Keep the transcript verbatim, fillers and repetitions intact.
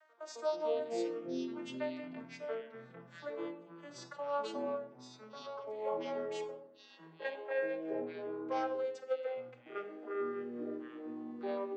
By the way to the bank.